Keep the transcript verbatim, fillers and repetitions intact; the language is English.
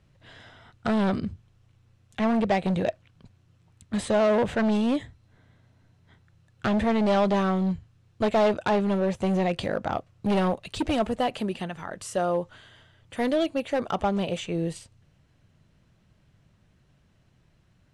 Um, I want to get back into it. So for me, I'm trying to nail down, like I have, I have a number of things that I care about. You know, keeping up with that can be kind of hard. So trying to like make sure I'm up on my issues.